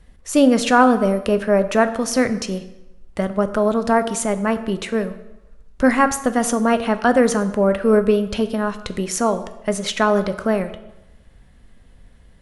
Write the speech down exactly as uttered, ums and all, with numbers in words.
Seeing Estrella there gave her a dreadful certainty that what the little darky said might be true. Perhaps the vessel might have others on board who were being taken off to be sold, as Estrella declared.